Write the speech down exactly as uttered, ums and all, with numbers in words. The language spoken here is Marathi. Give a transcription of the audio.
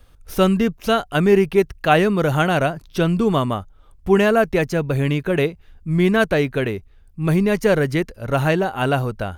संदीपचा अमेरिकेत कायम रहाणारा चंदूमामा पुण्याला त्याच्या बहिणीकडे मीनाताईकडे महिन्याच्या रजेत रहायला आला होता.